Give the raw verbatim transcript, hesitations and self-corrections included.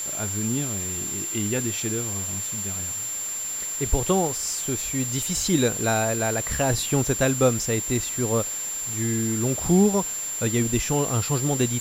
à venir, et il y a des chefs-d'œuvre ensuite derrière. Et pourtant, ce fut difficile, la, la, la création de cet album. Ça a été sur euh, du long cours, il euh, y a eu des ch- un changement d'éditeur